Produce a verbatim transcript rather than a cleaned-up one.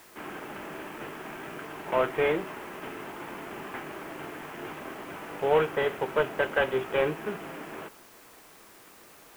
obtain पोल से focus तक का डिस्टेंस